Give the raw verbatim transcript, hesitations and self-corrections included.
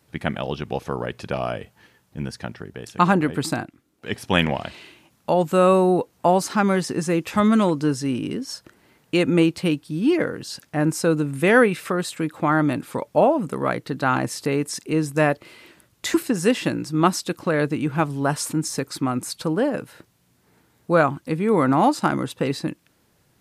become eligible for a right to die in this country, basically. A hundred percent. Explain why. Although Alzheimer's is a terminal disease, it may take years. And so the very first requirement for all of the right to die states is that two physicians must declare that you have less than six months to live. Well, if you were an Alzheimer's patient,